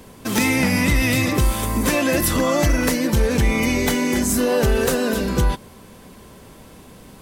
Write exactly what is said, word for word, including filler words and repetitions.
دي دلت حری بریزه